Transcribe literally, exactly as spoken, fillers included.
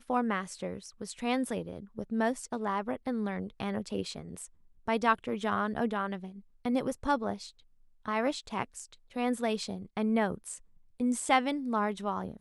Four Masters was translated with most elaborate and learned annotations by Doctor John O'Donovan, and it was published, Irish text, translation, and notes, in seven large volumes.